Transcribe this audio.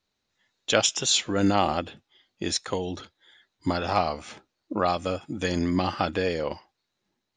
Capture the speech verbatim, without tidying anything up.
Justice Ranade is called Madhav rather than Mahadeo.